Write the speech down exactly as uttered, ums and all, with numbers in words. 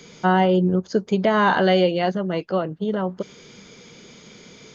ไปนุกสุทธิดาอะไรอย่างเงี้ยสมัยก่อนที่เราเปิด